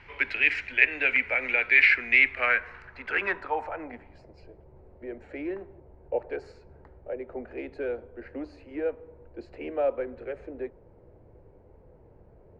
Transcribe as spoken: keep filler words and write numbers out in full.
betrifft Länder wie Bangladesch und Nepal, die dringend darauf angewiesen sind. Wir empfehlen, auch das eine konkrete Beschluss hier, das Thema beim Treffen der